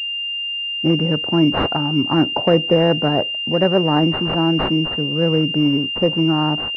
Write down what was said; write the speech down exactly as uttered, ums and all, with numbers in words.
maybe her points um, aren't quite there, but whatever line she's on seems to really be taking off.